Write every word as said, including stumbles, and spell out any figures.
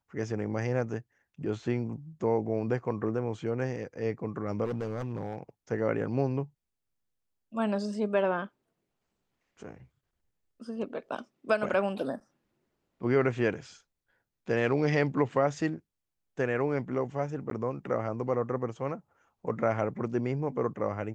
Porque si no, imagínate, yo sin todo, con un descontrol de emociones, eh, eh, controlando a los demás, no se acabaría el mundo. Bueno, eso sí es verdad. Sí. Eso sí es verdad. Bueno, Bueno, pregúntame. ¿tú qué prefieres? ¿Tener un ejemplo fácil, tener un empleo fácil, perdón, trabajando para otra persona, o trabajar por ti mismo, pero trabajar